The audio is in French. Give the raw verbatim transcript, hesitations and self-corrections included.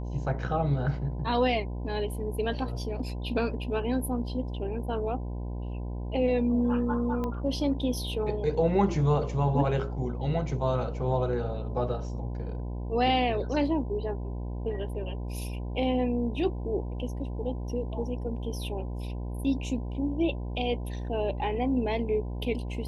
Si ça crame. Ah ouais, non, là, c'est c'est mal parti, hein. Tu vas, tu vas rien sentir, tu vas rien savoir. Euh, prochaine Et, question. et au moins, tu vas, tu vas avoir l'air cool. Au moins, tu vas, tu vas avoir l'air euh, badass. Donc, euh, c'est Ouais, ouais, efficace. j'avoue, j'avoue. C'est vrai, c'est vrai. Euh, du coup, qu'est-ce que je pourrais te poser comme question? Si tu pouvais être euh, un animal, lequel tu